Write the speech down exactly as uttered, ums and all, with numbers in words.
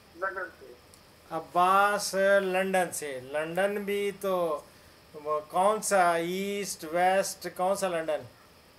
London से। Abbas London से। London भी तो कौन सा, ईस्ट वेस्ट, कौन सा लंदन?